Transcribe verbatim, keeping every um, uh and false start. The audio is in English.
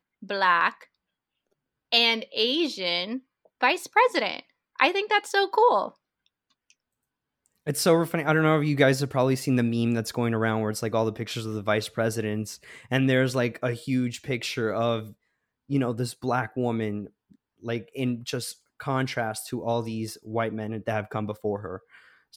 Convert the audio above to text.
Black, and Asian vice president. I think that's so cool. It's so funny. I don't know if you guys have probably seen the meme that's going around where it's like all the pictures of the vice presidents, and there's like a huge picture of, you know, this Black woman, like in just contrast to all these white men that have come before her.